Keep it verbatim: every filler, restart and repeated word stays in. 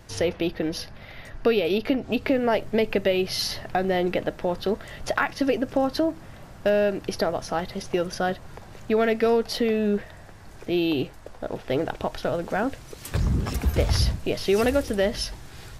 save beacons. But yeah, you can you can like make a base and then get the portal. To activate the portal, um, it's not that side, it's the other side. You want to go to the little thing that pops out of the ground. This, yeah. So you want to go to this,